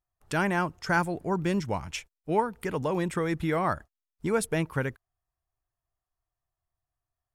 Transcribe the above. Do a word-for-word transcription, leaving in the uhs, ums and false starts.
Dine out, travel, or binge watch. Or get a low intro A P R. U S Bank credit